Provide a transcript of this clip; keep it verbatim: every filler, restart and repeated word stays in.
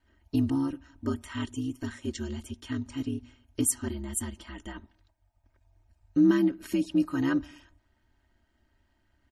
این بار با تردید و خجالت کمتری اظهار نظر کردم. من فکر می کنم